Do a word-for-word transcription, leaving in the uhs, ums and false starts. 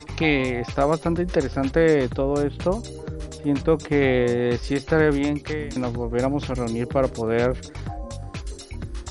que está bastante interesante todo esto. Siento que sí estaría bien que nos volviéramos a reunir para poder